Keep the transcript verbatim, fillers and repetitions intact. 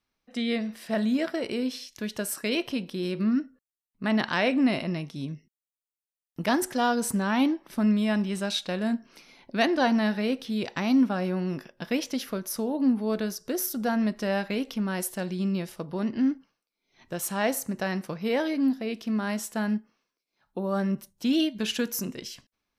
die verliere ich durch das Reiki-Geben meine eigene Energie. Ganz klares Nein von mir an dieser Stelle. Wenn deine Reiki-Einweihung richtig vollzogen wurde, bist du dann mit der Reiki-Meisterlinie verbunden. Das heißt, mit deinen vorherigen Reiki-Meistern, und die beschützen dich.